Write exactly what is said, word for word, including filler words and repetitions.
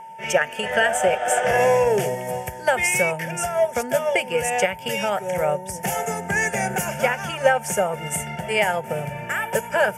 Jackie Classics. Love songs from the biggest Jackie heartthrobs. Jackie Love Songs, the album. The perfect